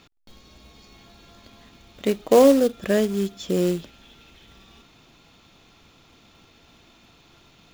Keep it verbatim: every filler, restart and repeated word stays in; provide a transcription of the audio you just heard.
Приколы про детей.